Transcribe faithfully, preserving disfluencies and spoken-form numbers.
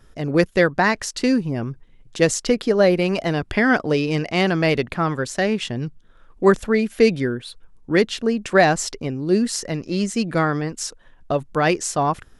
and with their backs to him, gesticulating and apparently in animated conversation, were three figures, richly dressed in loose and easy garments of bright soft